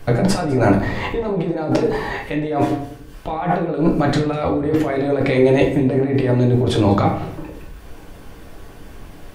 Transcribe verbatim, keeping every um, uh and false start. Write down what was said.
സാധിക്കുന്നതാണ്. ഇനി നമുക്ക് ഇതിനകത്ത് എന്ത് ചെയ്യാം, പാട്ടുകളും മറ്റുള്ള ഓഡിയോ ഫയലുകളൊക്കെ എങ്ങനെ ഇൻ്റഗ്രേറ്റ് ചെയ്യാമെന്നതിനെ കുറിച്ച് നോക്കാം.